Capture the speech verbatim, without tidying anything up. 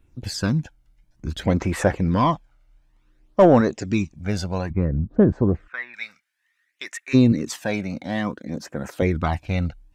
percent, the twenty second mark. I want it to be visible again. So it's sort of fading. It's in, it's fading out, and it's going to fade back in.